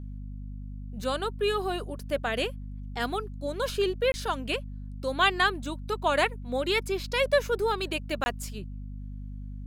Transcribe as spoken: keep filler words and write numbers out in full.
জনপ্রিয় হয়ে উঠতে পারে এমন কোনও শিল্পীর সঙ্গে তোমার নাম যুক্ত করার মরিয়া চেষ্টাই তো শুধু আমি দেখতে পাচ্ছি।